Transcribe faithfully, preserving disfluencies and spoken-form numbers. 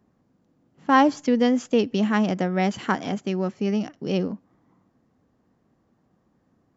five students stayed behind at the rest hut as they were feeling ill